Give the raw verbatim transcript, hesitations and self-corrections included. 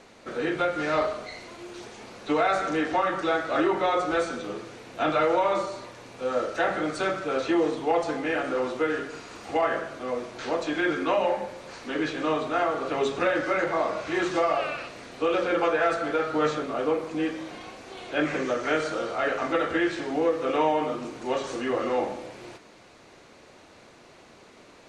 He let me out to ask me point blank, are you God's messenger? And I was, uh, Catherine said uh, she was watching me and I was very quiet. So what she didn't know, maybe she knows now, that I was praying very hard. Please God, don't let anybody ask me that question. I don't need anything like this. I, I, I'm going to preach your word alone and worship you alone.